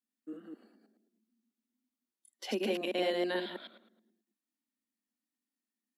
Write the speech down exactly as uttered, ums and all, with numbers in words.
taking in